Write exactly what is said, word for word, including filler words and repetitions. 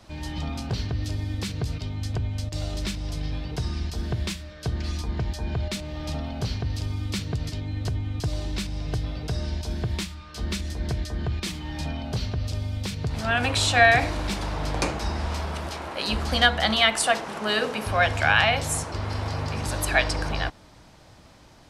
You want to make sure that you clean up any extra glue before it dries, because it's hard to clean up.